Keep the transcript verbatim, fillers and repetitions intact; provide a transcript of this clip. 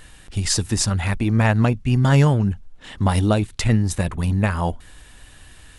case of this unhappy man might be my own. My life tends that way now.